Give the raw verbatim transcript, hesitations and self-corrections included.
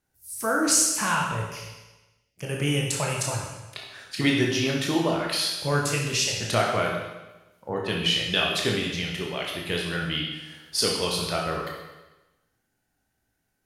First topic going to be in twenty twenty. It's going to be the G M Toolbox. Or Tim DeShane. To talk about, or Tim DeShane. No, it's going to be the G M Toolbox because we're going to be so close on top of everything.